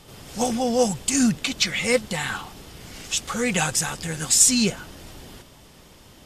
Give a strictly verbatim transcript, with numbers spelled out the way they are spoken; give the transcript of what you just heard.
Whoa, whoa, whoa, dude, get your head down. There's prairie dogs out there, they'll see ya.